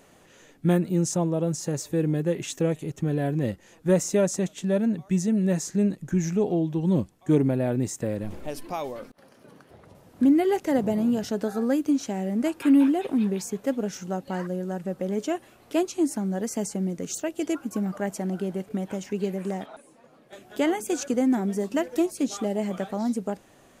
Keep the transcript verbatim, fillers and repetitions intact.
Mən insanların səs vermədə iştirak etmələrini və siyasətçilərin bizim nəslin güclü olduğunu görmələrini istəyirəm. Minlərlə tələbənin yaşadığı Leydin şəhərində könüllülər universitetdə broşurlar paylayırlar və beləcə gənc insanları səs vermədə iştirak edib demokratiyanı qeyd etməyə təşviq edirlər. Gələn seçkidə namizədlər gənc seçkiləri hədəf alan